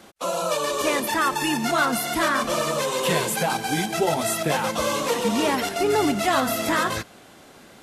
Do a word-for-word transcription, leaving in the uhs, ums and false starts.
Can't stop, we won't stop. Can't stop, we won't stop. Yeah, you know we don't stop.